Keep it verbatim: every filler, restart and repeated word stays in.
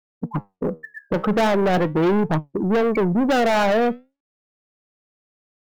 받고, 또 그 다음날에 메이 받고, 이 형도 우리나라에